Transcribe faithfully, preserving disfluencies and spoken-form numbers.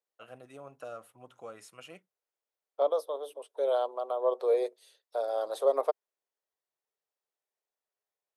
الأغاني دي وأنت في mood كويس، ماشي؟ خلاص ما فيش مشكلة يا عم، أنا برضه إيه، آآ أنا شوية أنا ف